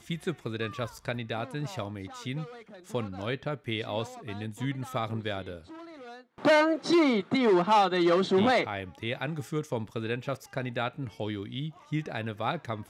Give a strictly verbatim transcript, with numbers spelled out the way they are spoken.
Vizepräsidentschaftskandidatin Xiao Mei-Qin von Neu-Taipei aus in den Süden fahren werde. Die K M T, angeführt vom Präsidentschaftskandidaten Hou Yu-ih, hielt eine Wahlkampf